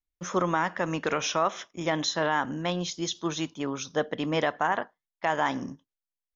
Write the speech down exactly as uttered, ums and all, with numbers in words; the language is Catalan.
informar que Microsoft llançarà menys dispositius de primera part cada any.